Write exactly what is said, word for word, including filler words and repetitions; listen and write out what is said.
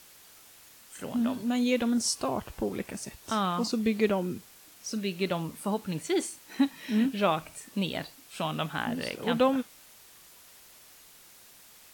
från mm, dem. Man ger dem en start på olika sätt. Ja. Och så bygger de... Så bygger de förhoppningsvis mm. rakt ner från de här kanterna. Och de